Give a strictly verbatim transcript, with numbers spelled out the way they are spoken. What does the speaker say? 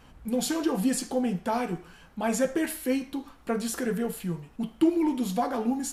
Não sei onde eu vi esse comentário, mas é perfeito para descrever o filme. O túmulo dos vagalumes